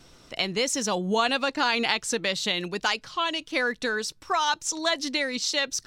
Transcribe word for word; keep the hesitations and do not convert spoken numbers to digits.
And this is a one-of-a-kind exhibition with iconic characters, props, legendary ships,